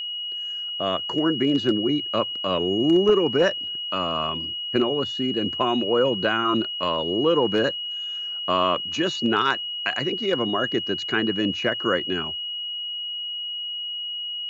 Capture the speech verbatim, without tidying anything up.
Uh, corn, beans, and wheat up a little bit. Um, canola seed and palm oil down a little bit. Uh, just not, I think you have a market that's kind of in check right now.